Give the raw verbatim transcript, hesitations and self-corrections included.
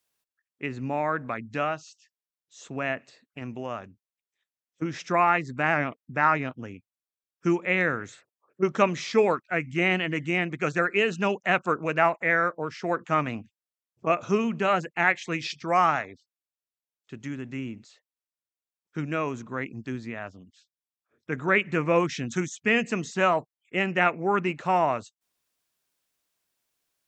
is marred by dust, sweat, and blood, who strives valiantly, who errs, who comes short again and again, because there is no effort without error or shortcoming, but who does actually strive to do the deeds, who knows great enthusiasms, the great devotions, who spends himself in that worthy cause,